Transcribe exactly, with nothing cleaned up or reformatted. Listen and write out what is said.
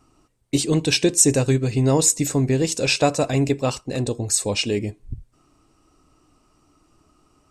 Ich unterstütze darüber hinaus die vom Berichterstatter eingebrachten Änderungsvorschläge.